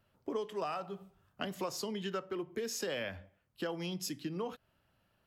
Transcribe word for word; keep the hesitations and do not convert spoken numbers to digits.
Por outro lado, a inflação medida pelo P C E, que é o índice que norteia